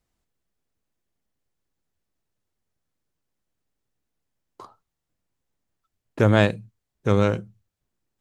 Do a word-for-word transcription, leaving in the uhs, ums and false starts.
تمام. تمام.